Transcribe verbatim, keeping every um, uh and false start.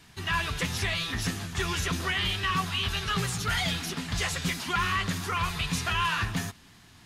Now you can change, use your brain now even though it's strange. Yes, you can try to prompt me.